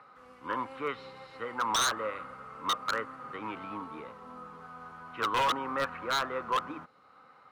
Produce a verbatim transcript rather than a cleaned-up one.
Në nkesh se në male më pret dhe një lindje, qëlloni me fjale godit.